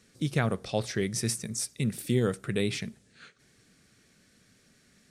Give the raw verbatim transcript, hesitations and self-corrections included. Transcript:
eke out a paltry existence in fear of predation.